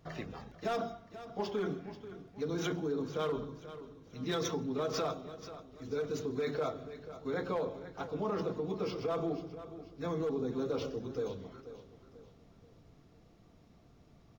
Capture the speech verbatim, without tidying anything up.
aktivna. Ja poštujem jednu izreku jednog starog indijanskog mudraca iz devetnaestog veka koji je rekao, ako moraš da progutaš žabu, nemoj mnogo da je gledaš, progutaj odmah.